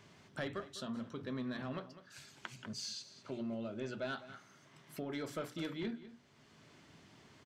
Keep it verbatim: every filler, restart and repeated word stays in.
paper, so I'm going to put them in the helmet and pull them all out. There's about forty or fifty of you.